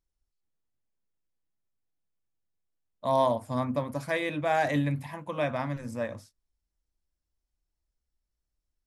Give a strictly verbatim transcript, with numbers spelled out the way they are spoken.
اه، فانت متخيل بقى الامتحان كله هيبقى عامل ازاي اصلا؟